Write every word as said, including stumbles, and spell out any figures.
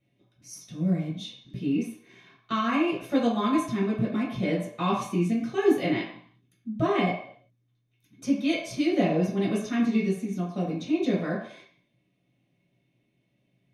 storage piece, I, for the longest time, would put my kids' off-season clothes in it. But to get to those, when it was time to do the seasonal clothing changeover,